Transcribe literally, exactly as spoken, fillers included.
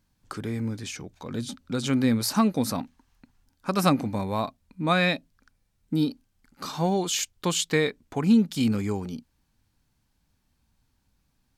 クレームでしょうか。レジラジオネームサンコンさん、畑さんこんばんは。前に顔をシュッとしてポリンキーのように